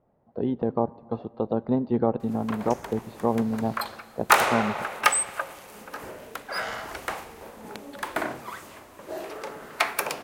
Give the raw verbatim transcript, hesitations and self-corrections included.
I D-kaarti kasutada kliendikaardina ning apteegis ravimine kättesaamiseks.